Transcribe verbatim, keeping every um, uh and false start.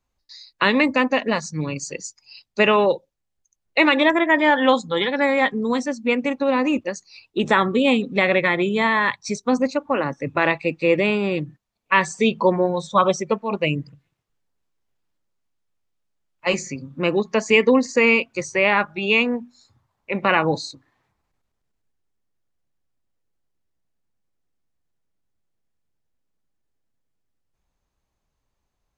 A mí me encantan las nueces, pero Emma, yo le agregaría los dos, yo le agregaría nueces bien trituraditas y también le agregaría chispas de chocolate para que quede así como suavecito por dentro. Ay, sí, me gusta si es dulce, que sea bien empalagoso.